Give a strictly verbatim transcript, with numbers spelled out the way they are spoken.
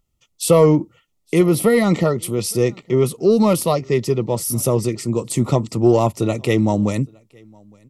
So it was very uncharacteristic. It was almost like they did a Boston Celtics and got too comfortable after that game one win.